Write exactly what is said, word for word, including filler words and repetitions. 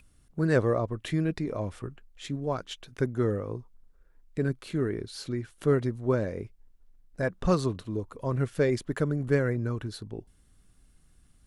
Whenever opportunity offered, she watched the girl in a curiously furtive way, that puzzled look on her face becoming very noticeable.